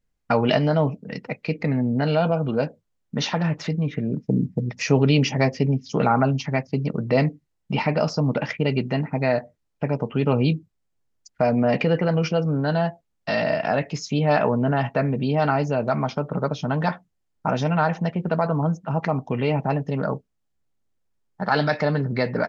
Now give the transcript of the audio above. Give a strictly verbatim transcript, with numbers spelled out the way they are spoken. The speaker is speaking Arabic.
او لان انا اتاكدت من ان انا اللي انا باخده ده مش حاجه هتفيدني في ال- في ال- في ال- في شغلي، مش حاجه هتفيدني في سوق العمل، مش حاجه هتفيدني قدام. دي حاجه اصلا متاخره جدا، حاجه محتاجه تطوير رهيب. فما كده كده ملوش لازم ان انا آه، اركز فيها او ان انا اهتم بيها. انا عايز اجمع شويه درجات عشان انجح، علشان انا عارف ان أنا كده كده بعد ما هنز- هطلع من الكليه هتعلم تاني من الاول، هتعلم بقى الكلام اللي بجد بقى.